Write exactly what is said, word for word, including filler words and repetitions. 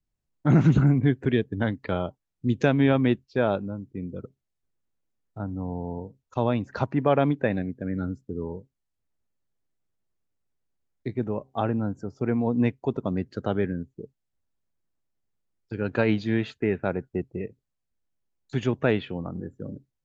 あの、ヌートリアってなんか、見た目はめっちゃ、なんて言うんだろう。あのー可愛いんです。カピバラみたいな見た目なんですけど、だけど、あれなんですよ。それも根っことかめっちゃ食べるんですよ。それが害獣指定されてて、駆除対象なんですよね。